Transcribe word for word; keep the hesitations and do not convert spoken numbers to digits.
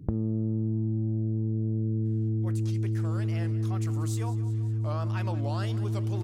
Or to keep it current and controversial, um, I'm aligned with a political